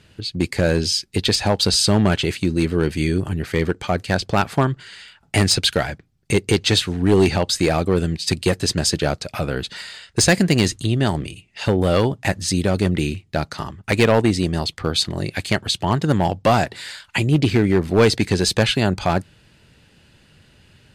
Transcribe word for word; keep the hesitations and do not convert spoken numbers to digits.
because it just helps us so much if you leave a review on your favorite podcast platform and subscribe. It, it just really helps the algorithm to get this message out to others. The second thing is email me, hello at z dog m d dot com. I get all these emails personally. I can't respond to them all, but I need to hear your voice because especially on pod